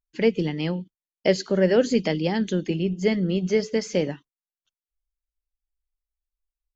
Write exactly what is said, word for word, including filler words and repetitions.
fred i la neu, els corredors italians utilitzen mitges de seda.